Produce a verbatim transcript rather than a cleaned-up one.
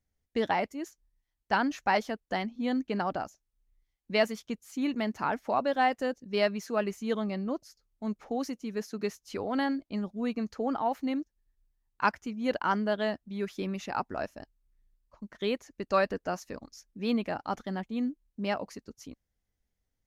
bereit ist, dann speichert dein Hirn genau das. Wer sich gezielt mental vorbereitet, wer Visualisierungen nutzt und positive Suggestionen in ruhigem Ton aufnimmt, aktiviert andere biochemische Abläufe. Konkret bedeutet das für uns weniger Adrenalin, mehr Oxytocin.